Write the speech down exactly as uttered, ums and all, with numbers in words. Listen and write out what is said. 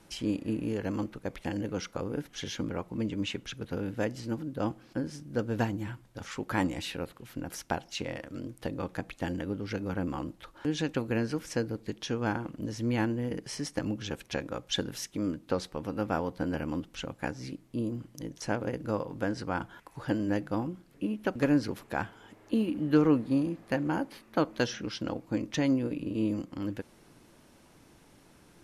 i remontu kapitalnego szkoły w przyszłym roku będziemy się przygotowywać znów do zdobywania, do szukania środków na wsparcie tego kapitalnego, dużego remontu. Rzecz w Gręzówce dotyczyła zmiany systemu grzewczego. Przede wszystkim to spowodowało ten remont przy okazji i całego węzła kuchennego i to Gręzówka. I drugi temat to też już na ukończeniu i